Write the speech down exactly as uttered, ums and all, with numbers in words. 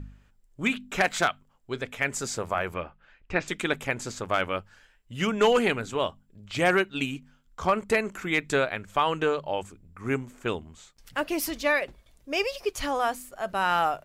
We catch up with a cancer survivor, testicular cancer survivor. You know him as well, Jared Lee, content creator and founder of Grim Films. Okay, so Jared, maybe you could tell us about